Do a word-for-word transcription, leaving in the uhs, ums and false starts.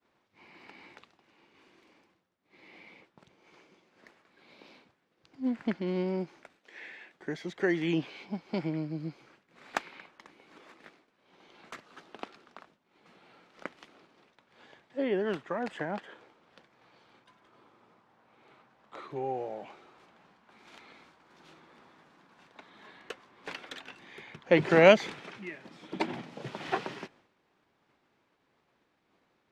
Chris is crazy. Hey, there's a drive shaft. Cool. Hey, Chris. Yes.